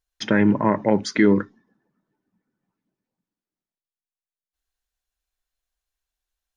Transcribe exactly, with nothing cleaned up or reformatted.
time are obscure.